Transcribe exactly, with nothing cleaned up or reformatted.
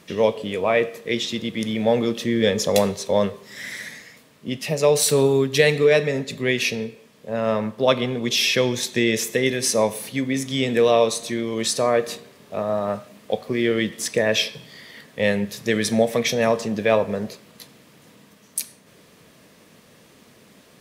Rocky Lite, H T T P D, Mongo two, and so on and so on. It has also Django admin integration um, plugin, which shows the status of U B I S G and allows to restart uh, or clear its cache. And there is more functionality in development.